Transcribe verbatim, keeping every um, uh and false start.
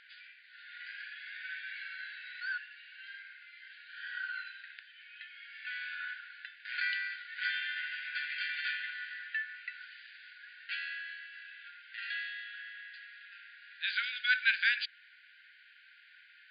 It's all about an adventure.